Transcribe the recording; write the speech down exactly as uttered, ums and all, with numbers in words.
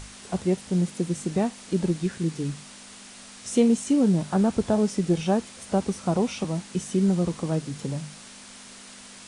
ответственности за себя и других людей. Всеми силами она пыталась удержать статус хорошего и сильного руководителя.